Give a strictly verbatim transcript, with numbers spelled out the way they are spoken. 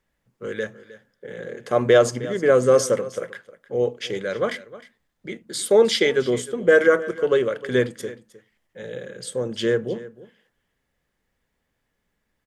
Böyle e, tam beyaz gibi değil, biraz daha sarımtırak. O şeyler var. Bir son şeyde dostum berraklık olayı var. Clarity. E, son C bu.